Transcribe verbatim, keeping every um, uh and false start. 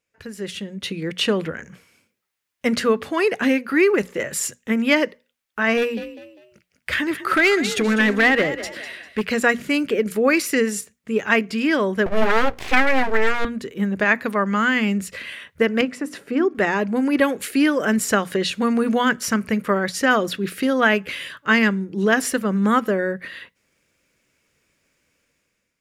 position to your children. And to a point, I agree with this. And yet I kind of cringed when I read it because I think it voices the ideal that we all carry around in the back of our minds that makes us feel bad when we don't feel unselfish, when we want something for ourselves. We feel like I am less of a mother